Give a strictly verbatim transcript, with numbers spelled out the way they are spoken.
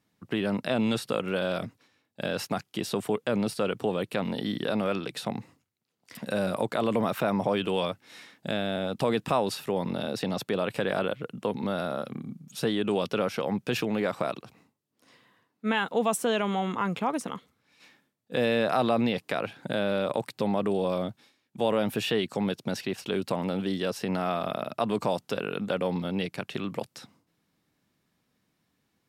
blir en ännu större eh, snackis och får ännu större påverkan i N H L liksom. Eh, och alla de här fem har ju då eh, tagit paus från eh, sina spelarkarriärer. De eh, säger då att det rör sig om personliga skäl. Men, och vad säger de om anklagelserna? Eh, alla nekar eh, och de har då var och en för sig kommit med skriftliga uttalanden via sina advokater där de nekar till brott.